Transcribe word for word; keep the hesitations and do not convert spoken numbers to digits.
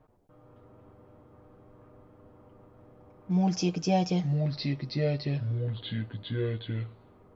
Мультик дядя. Мультик дядя. Мультик дядя.